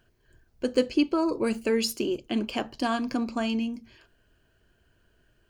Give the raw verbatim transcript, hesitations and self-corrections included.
But the people were thirsty and kept on complaining.